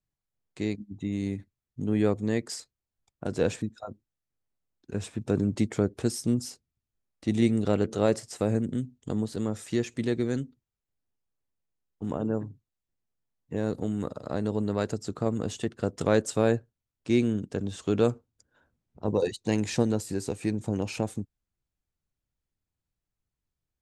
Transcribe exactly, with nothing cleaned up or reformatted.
gegen die New York Knicks. Also er spielt grad, er spielt bei den Detroit Pistons. Die liegen gerade drei zu zwei hinten. Man muss immer vier Spiele gewinnen, um eine, ja, um eine Runde weiterzukommen. Es steht gerade drei zwei gegen Dennis Schröder. Aber ich denke schon, dass sie das auf jeden Fall noch schaffen.